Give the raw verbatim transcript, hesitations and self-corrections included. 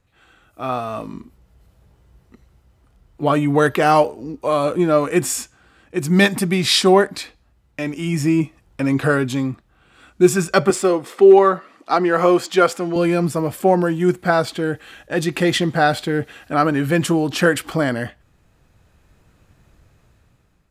um, while you work out. Uh, you know, it's it's meant to be short and easy and encouraging. This is episode four. I'm your host, Justin Williams. I'm a former youth pastor, education pastor, and I'm an eventual church planner.